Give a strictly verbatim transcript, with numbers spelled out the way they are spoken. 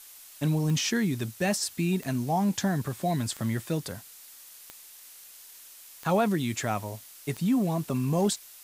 and will ensure you the best speed and long-term performance from your filter. However you travel, if you want the most